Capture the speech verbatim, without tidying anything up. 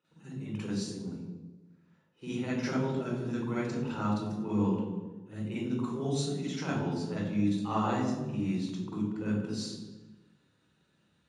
And interestingly, he had travelled over the greater part of the world, and in the course of his travels had used eyes and ears to good purpose.